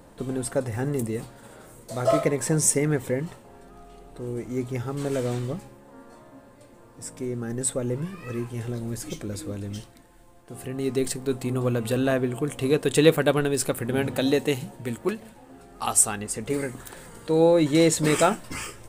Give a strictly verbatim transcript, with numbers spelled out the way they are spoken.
तो मैंने उसका ध्यान नहीं दिया। बाकी कनेक्शन सेम है फ्रेंड। तो एक यहाँ मैं लगाऊंगा इसके माइनस वाले में और एक यहाँ लगाऊंगा इसके प्लस वाले में। तो फ्रेंड ये देख सकते हो तीनों बल्ब जल रहा है बिल्कुल ठीक है। तो चलिए फटाफट हम इसका फिटमेंट कर लेते हैं बिल्कुल आसानी से ठीक है। तो ये इसमें का